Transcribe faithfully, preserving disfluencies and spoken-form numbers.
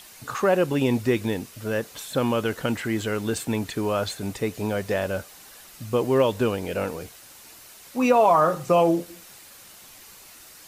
incredibly indignant that some other countries are listening to us and taking our data, but we're all doing it, aren't we? We are, though